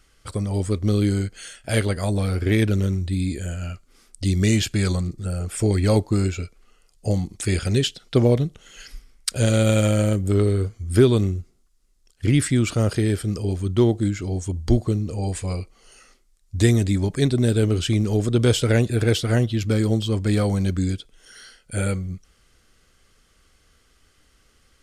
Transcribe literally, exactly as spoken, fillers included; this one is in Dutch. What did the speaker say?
En over het milieu, eigenlijk alle redenen die, uh, die meespelen uh, voor jouw keuze om veganist te worden. Uh, we willen reviews gaan geven over docu's, over boeken, over dingen die we op internet hebben gezien, over de beste restaurantjes bij ons of bij jou in de buurt. Um,